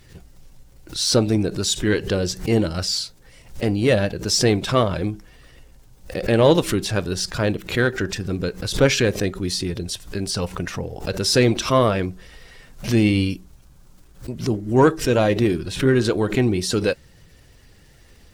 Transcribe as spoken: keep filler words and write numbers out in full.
something that the Spirit does in us, and yet at the same time, and all the fruits have this kind of character to them, but especially I think we see it in, in self-control. At the same time, the the work that I do, the Spirit is at work in me, so that